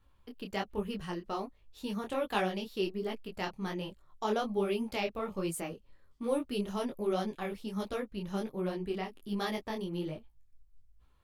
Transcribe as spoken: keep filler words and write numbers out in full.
কিতাপ পঢ়ি ভাল পাওঁ সিহঁতৰ কাৰণে সেইবিলাক কিতাপ মানে অলপ বৰিং টাইপৰ হৈ যায় মোৰ পিন্ধন উৰণ আৰু সিহঁতৰ পিন্ধন উৰণবিলাক ইমান এটা নিমিলে